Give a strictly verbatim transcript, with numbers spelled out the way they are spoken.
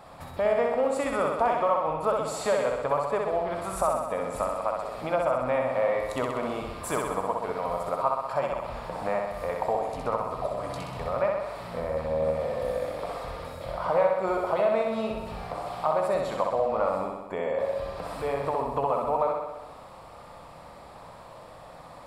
えー、で今シーズン対ドラゴンズはいち試合やってまして防御率 さんてんさんはち、 皆さんね、えー、記憶に強く残ってると思いますけどはちかいの、ねえー、攻撃ドラゴンズの攻撃っていうのはね、えー、早く早めに阿部選手がホームラン打ってでどう、どうなるどうなる